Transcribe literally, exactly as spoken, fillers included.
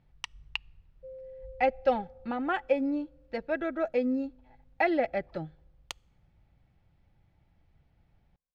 Etɔ̃, mama enyi, teƒeɖoɖo enyi, ele etɔ̃.